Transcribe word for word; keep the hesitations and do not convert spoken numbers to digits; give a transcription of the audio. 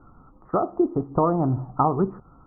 Trotsky's historian Al Richardson